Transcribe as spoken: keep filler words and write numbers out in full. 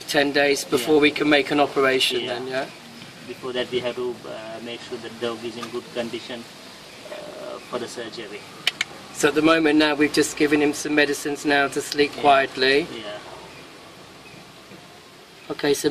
ten days before yeah. we can make an operation yeah. then, yeah? Before that we have to uh, make sure the dog is in good condition uh, for the surgery. So at the moment now we've just given him some medicines now to sleep yeah. quietly. Yeah. Okay, so